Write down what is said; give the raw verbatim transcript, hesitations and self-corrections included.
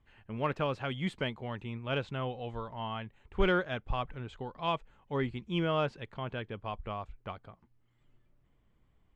and want to tell us how you spent quarantine, let us know over on Twitter at popped underscore off, or you can email us at contact at popped off dot com.